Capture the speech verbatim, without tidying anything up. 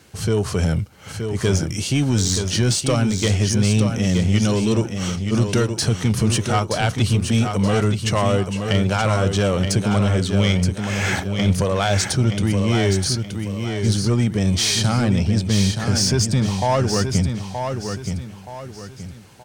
feel for him feel because for him. he was because just starting was to get his name in. You know, little you Little Durk took him from Chicago after he beat a murder charge and got out of jail and took him under his wing. And for the last two to three years, he's really been shining. He's been consistent, hardworking, hardworking.